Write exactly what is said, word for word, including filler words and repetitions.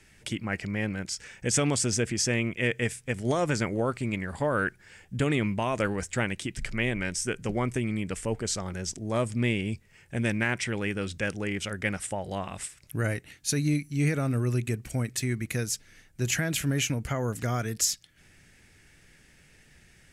keep my commandments. It's almost as if he's saying, if if love isn't working in your heart, don't even bother with trying to keep the commandments. The, the one thing you need to focus on is love me, and then naturally those dead leaves are going to fall off. Right. So you, you hit on a really good point too, because the transformational power of God, it's